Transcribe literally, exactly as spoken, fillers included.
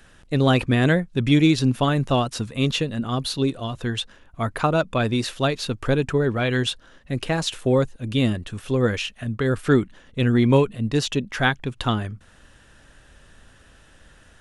In like manner, the beauties and fine thoughts of ancient and obsolete authors are caught up by these flights of predatory writers and cast forth again to flourish and bear fruit in a remote and distant tract of time.